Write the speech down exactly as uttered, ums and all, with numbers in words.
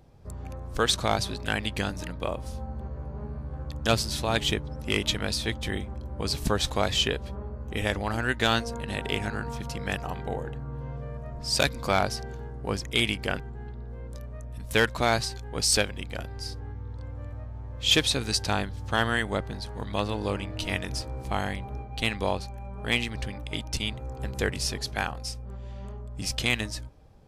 First class was ninety guns and above. Nelson's flagship, the H M S Victory, was a first-class ship. It had one hundred guns and had eight hundred fifty men on board. Second class was eighty guns, and third class was seventy guns. Ships of this time, primary weapons were muzzle-loading cannons firing cannonballs ranging between eighteen and thirty-six pounds. These cannons